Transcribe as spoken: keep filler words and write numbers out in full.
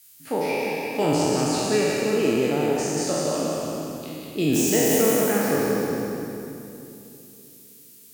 på konstnärschef och Herax i Stockholm. Insläpp från klockan sju.